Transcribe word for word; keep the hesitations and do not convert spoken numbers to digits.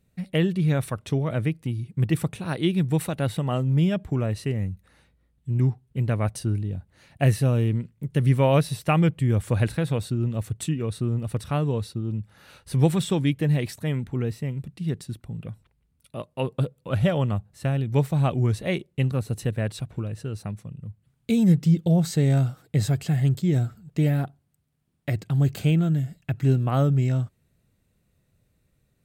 Alle de her faktorer er vigtige, men det forklarer ikke, hvorfor der er så meget mere polarisering nu, end der var tidligere. Altså, øh, da vi var også stammedyr for halvtreds år siden, og for ti år siden, og for tredive år siden. Så hvorfor så vi ikke den her ekstreme polarisering på de her tidspunkter? Og, og, og herunder særligt, hvorfor har U S A ændret sig til at være et så polariseret samfund nu? En af de årsager, altså klar han giver, det er, at amerikanerne er blevet meget mere